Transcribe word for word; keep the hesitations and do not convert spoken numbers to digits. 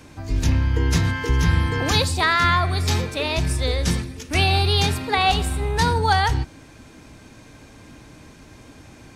Wish I was in Texas, prettiest place in the world.